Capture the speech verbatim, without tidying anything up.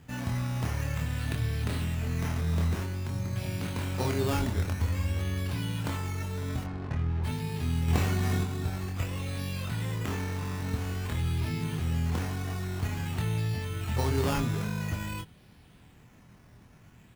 Oylandı. Oylandı.